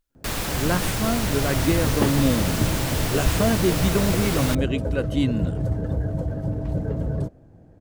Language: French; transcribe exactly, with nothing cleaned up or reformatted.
La fin de la guerre dans le monde. La fin des bidonvilles en Amérique latine.